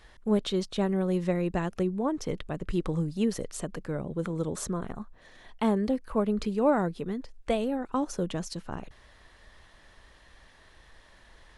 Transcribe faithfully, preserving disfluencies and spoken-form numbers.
which is generally very badly wanted by the people who use it, said the girl with a little smile. And, according to your argument, they are also justified.